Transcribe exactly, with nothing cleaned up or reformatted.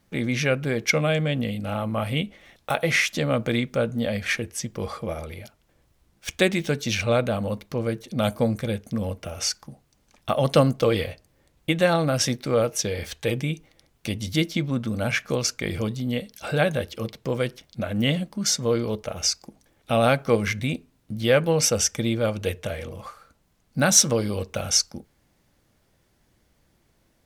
vyžaduje čo najmenej námahy a ešte ma prípadne aj všetci pochvália. Vtedy totiž hľadám odpoveď na konkrétnu otázku. A o tom to je. Ideálna situácia je vtedy, keď deti budú na školskej hodine hľadať odpoveď na nejakú svoju otázku. Ale ako vždy, diabol sa skrýva v detailoch. Na svoju otázku.